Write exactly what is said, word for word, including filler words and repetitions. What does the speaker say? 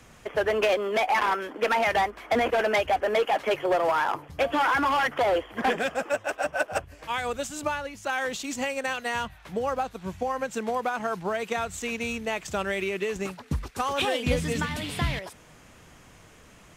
So then get, um, get my hair done, and then go to makeup, and makeup takes a little while. It's hard. I'm a hard face. All right, well, this is Miley Cyrus. She's hanging out now. More about the performance and more about her breakout C D next on Radio Disney. Call in hey, Radio this Disney. Is Miley Cyrus.